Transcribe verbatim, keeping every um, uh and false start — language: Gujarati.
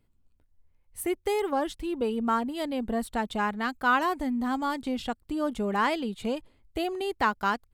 સિત્તેર વર્ષથી બેઈમાની અને ભ્રષ્ટાચારના કાળા ધંધામાં જે શક્તિઓ જોડાયેલી છે, તેમની તાકાત